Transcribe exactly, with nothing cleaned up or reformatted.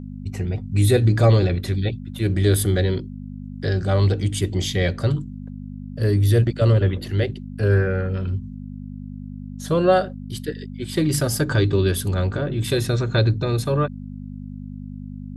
bitirmek. Güzel bir ganoyla bitirmek. Bitiyor biliyorsun benim e, ganom da üç yetmişe yakın. E, güzel bir ganoyla bitirmek. E, sonra işte yüksek lisansa kaydoluyorsun kanka. Yüksek lisansa kaydıktan sonra